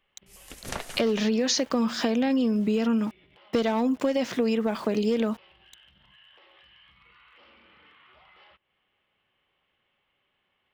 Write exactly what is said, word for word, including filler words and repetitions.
El río se congela en invierno, pero aún puede fluir bajo el hielo.